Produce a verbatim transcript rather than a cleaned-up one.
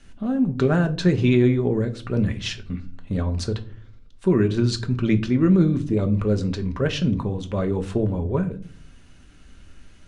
"I'm glad to hear your explanation," he answered, "for it has completely removed the unpleasant impression caused by your former words."